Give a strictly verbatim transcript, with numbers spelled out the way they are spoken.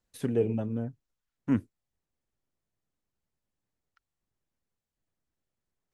türlerinden mi? Hı.